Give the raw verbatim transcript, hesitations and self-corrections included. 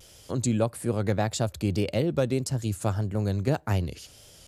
und die Lokführergewerkschaft G D L bei den Tarifverhandlungen geeinigt.